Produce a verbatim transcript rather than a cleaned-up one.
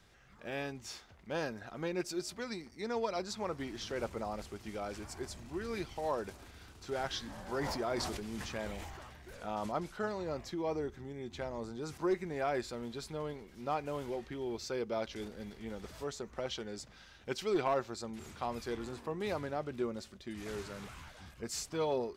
And man, I mean, it's it's really, you know what? I just want to be straight up and honest with you guys. It's it's really hard to actually break the ice with a new channel. Um, I'm currently on two other community channels, and just breaking the ice, I mean, just knowing, not knowing what people will say about you, and, and you know, the first impression is, it's really hard for some commentators. And for me, I mean, I've been doing this for two years, and it's still,